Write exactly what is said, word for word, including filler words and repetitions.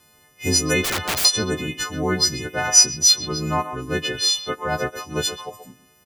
His later hostility towards the Abbasids was not religious, but rather political.